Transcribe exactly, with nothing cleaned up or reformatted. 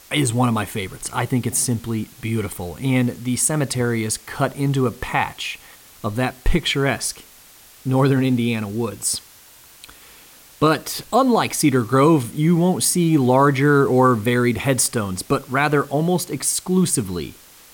is one of my favorites. I think it's simply beautiful. And the cemetery is cut into a patch of that picturesque northern Indiana woods. But unlike Cedar Grove, you won't see larger or varied headstones, but rather almost exclusively